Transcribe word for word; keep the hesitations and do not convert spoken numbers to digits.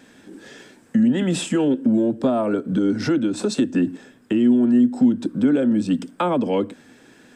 Une émission où on parle de jeux de société et où on écoute de la musique hard rock.